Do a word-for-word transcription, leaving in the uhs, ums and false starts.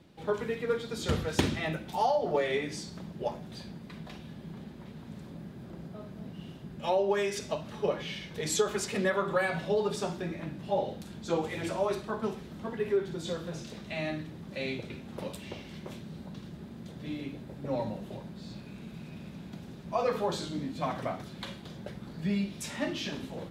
perpendicular to the surface and always what? Always a push. A surface can never grab hold of something and pull. So it is always perp perpendicular to the surface and a push. The normal force. Other forces we need to talk about. The tension force.